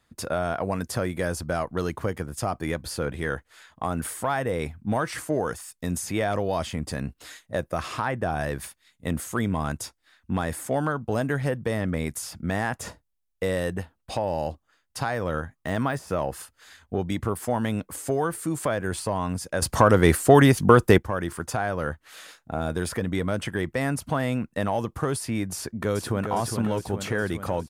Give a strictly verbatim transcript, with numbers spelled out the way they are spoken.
Uh, I want to tell you guys about really quick at the top of the episode here. On Friday, March fourth in Seattle, Washington, at the High Dive in Fremont, my former Blenderhead bandmates, Matt, Ed, Paul, Tyler, and myself will be performing four Foo Fighters songs as part of a fortieth birthday party for Tyler. Uh, there's going to be a bunch of great bands playing, and all the proceeds go to an go awesome to local charity called